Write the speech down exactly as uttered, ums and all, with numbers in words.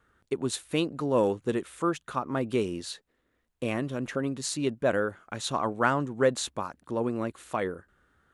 It was faint glow that at first caught my gaze, and, on turning to see it better, I saw a round red spot glowing like fire.